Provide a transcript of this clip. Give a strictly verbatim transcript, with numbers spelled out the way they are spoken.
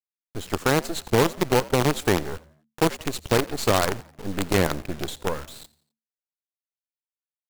Mister Francis closed the book on his finger, pushed his plate aside, and began to discourse.